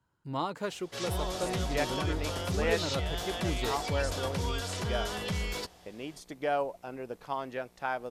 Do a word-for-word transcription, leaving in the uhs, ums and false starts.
ಮಾಘ ಶುಕ್ಲ ಸಪ್ತಮಿ ರಥಕ್ಕೆ ಪೂಜೆ. It needs to go under the conjunctiva